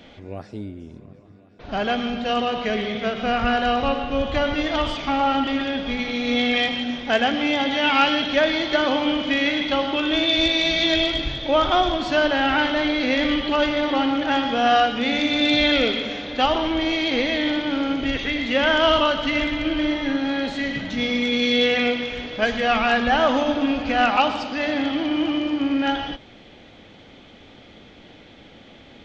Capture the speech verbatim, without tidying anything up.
الرحيم. ألم تر كيف فعل ربك بأصحاب الفيل ألم يجعل كيدهم في تضليل وأرسل عليهم طيرا أبابيل ترميهم بحجارة من سجيل فجعلهم كعصف